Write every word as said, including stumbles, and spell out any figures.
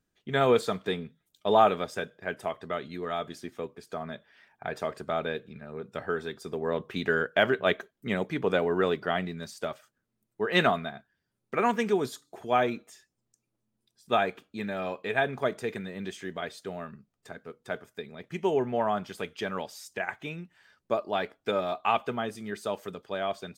You know, it's something a lot of us had, had talked about. You were obviously focused on it. I talked about it, you know, the Herzigs of the world, Peter, every like, you know, people that were really grinding this stuff were in on that. But I don't think it was quite like, you know, it hadn't quite taken the industry by storm type of type of thing. Like people were more on just like general stacking, but like the optimizing yourself for the playoffs and